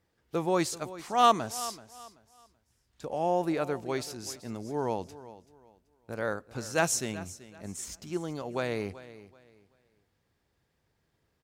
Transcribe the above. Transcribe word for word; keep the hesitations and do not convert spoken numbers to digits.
the voice of promise to all the other voices in the world that are possessing and stealing away